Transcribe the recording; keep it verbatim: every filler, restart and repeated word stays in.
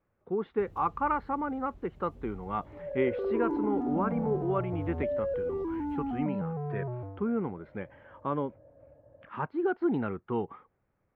こうしてあからさまになってきたっていうのが、えー、しちがつの終わりも終わりに出てきたっていうのも一つ意味があって、というのもですね、あのはちがつになると